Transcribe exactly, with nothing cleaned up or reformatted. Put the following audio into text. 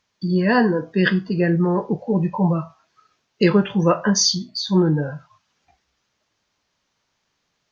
Yehan périt également au cours du combat et retrouva ainsi son honneur.